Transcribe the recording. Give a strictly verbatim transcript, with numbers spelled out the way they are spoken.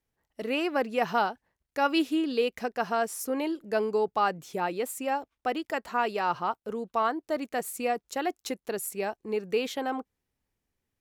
रे वर्यः कविः लेखकः सुनील गङ्गोपाध्यायस्य परिकथायाः रूपान्तरितस्य चलच्चित्रस्य निर्देशनं